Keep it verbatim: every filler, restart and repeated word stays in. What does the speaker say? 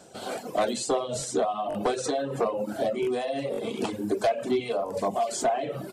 Aristos uh, person from anywhere in the country or from outside